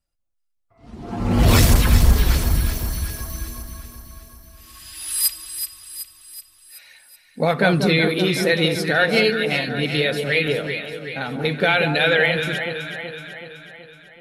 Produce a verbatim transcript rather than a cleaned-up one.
Welcome to eCity Stargate and B B S Radio. Um, we've got another interesting